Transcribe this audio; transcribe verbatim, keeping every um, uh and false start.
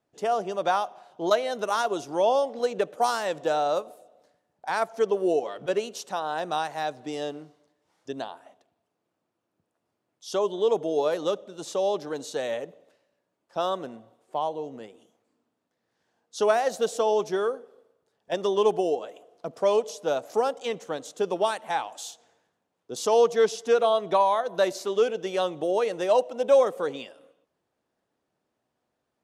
tell him about land that I was wrongly deprived of after the war, but each time I have been denied. So the little boy looked at the soldier and said, "Come and follow me." So as the soldier and the little boy approached the front entrance to the White House, the soldiers stood on guard, they saluted the young boy, and they opened the door for him.